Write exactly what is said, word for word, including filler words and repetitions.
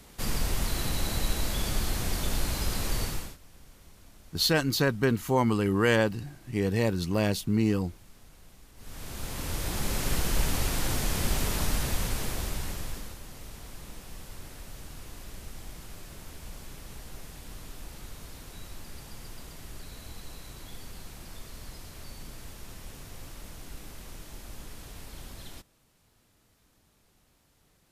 The sentence had been formally read. He had had his last meal.